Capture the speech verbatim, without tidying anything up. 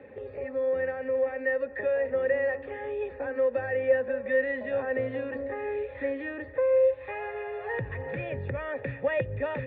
Even when I knew I never could, know that I can't find nobody else as good as you. I need you to stay, need you to stay. I get drunk, wake up.